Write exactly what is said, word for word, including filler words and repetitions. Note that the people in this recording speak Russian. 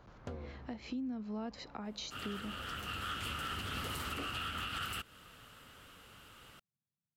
афина влад а четыре